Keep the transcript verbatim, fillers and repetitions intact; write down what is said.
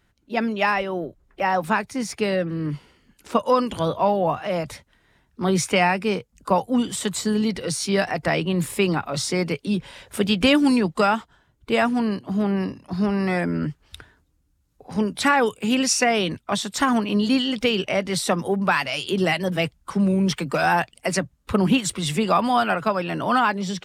Jamen, jeg er jo, jeg er jo faktisk øh, forundret over, at Marie Stærke går ud så tidligt og siger, at der ikke er en finger at sætte i. Fordi det, hun jo gør, det er, hun, hun, hun, øh, hun tager jo hele sagen, og så tager hun en lille del af det, som åbenbart er et eller andet, hvad kommunen skal gøre. Altså på nogle helt specifikke områder, når der kommer en eller anden underretning, så